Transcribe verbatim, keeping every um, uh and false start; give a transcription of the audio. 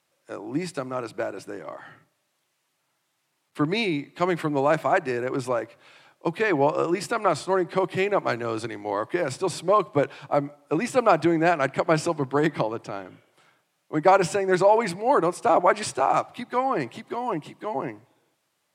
at least I'm not as bad as they are. For me, coming from the life I did, it was like, okay, well, at least I'm not snorting cocaine up my nose anymore. Okay, I still smoke, but I'm at least I'm not doing that, and I'd cut myself a break all the time. When God is saying there's always more, don't stop. Why'd you stop? Keep going, keep going, keep going.